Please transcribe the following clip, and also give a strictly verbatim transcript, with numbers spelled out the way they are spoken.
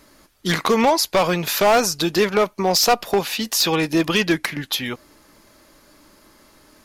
Il commence par une phase de développement saprophyte sur les débris de culture.